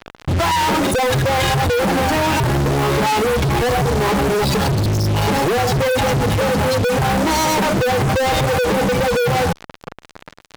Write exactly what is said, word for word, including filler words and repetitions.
Let's go.